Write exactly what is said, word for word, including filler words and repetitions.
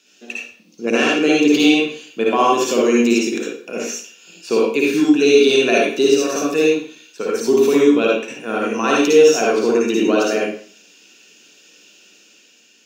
When I'm playing the game, my palm is covering these because, so if you play a game like this or something, so it's good for you, but uh, in my case, I was going to do whilst I'm